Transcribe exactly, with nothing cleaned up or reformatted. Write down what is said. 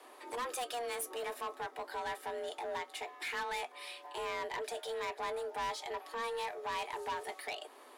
Then I'm taking this beautiful purple color from the Electric palette, and I'm taking my blending brush and applying it right above the crease.